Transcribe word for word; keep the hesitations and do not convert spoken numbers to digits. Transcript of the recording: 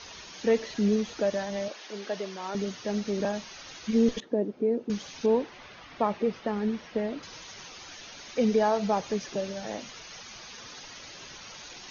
Tricks use कर रहा है, उनका दिमाग एकदम पूरा यूज़ करके उसको पाकिस्तान से इंडिया वापस कर रहा है।